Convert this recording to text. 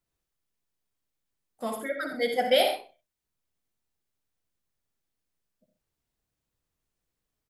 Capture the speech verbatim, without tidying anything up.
Confirma a letra B?